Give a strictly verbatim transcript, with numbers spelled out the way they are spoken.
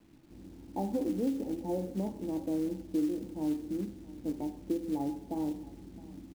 I hope this will encourage more Singaporeans to lead healthy and active lifestyles